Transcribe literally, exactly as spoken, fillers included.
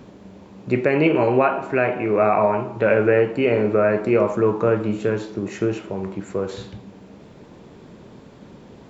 Depending on what flight you are on, the availability and variety of local dishes to choose from differs.